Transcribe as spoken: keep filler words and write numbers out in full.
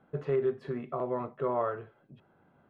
gravitated to the avant-garde